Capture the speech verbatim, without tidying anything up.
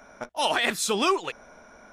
Oh, absolutely.